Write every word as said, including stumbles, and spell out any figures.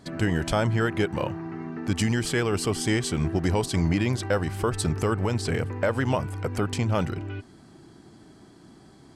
during your time here at Gitmo. The Junior Sailor Association will be hosting meetings every first and third Wednesday of every month at thirteen hundred.